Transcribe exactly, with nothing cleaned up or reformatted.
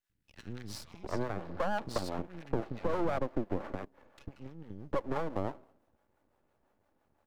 And I start by, it's so radically different, but normal,